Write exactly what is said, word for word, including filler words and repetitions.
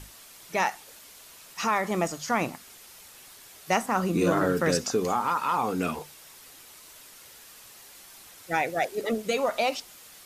got hired him as a trainer. That's how he knew yeah, him I heard in the first that place. too. I, I I don't know. Right, right. I mean, they were actually